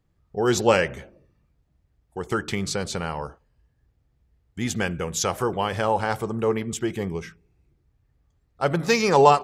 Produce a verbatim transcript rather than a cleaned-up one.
or his leg for thirteen cents an hour. These men don't suffer. Why, hell, half of them don't even speak English. I've been thinking a lot